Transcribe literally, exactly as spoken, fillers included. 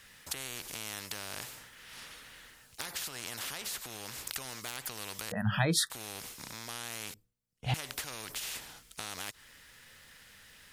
day, and uh, actually in high school, going back a little bit, in high school, my head coach, um, I